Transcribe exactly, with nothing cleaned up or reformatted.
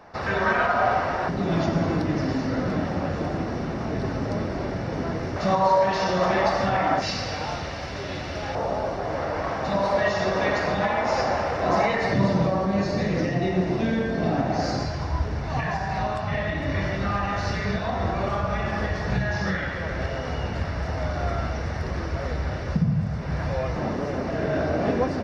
Top special effects tonight. Top special effects tonight. As the experts of our music and in third place. Pascal Kenny, fifty-nine F C one, Rob Fitzpatrick.